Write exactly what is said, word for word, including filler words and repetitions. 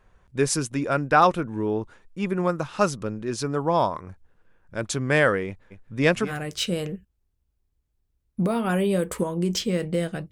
This is the undoubted rule even when the husband is in the wrong. And to marry, the entrepreneur